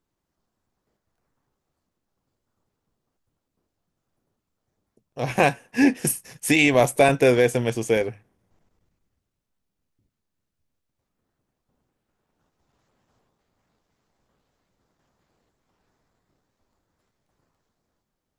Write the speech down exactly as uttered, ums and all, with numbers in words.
Ajá. Sí, bastantes veces me sucede.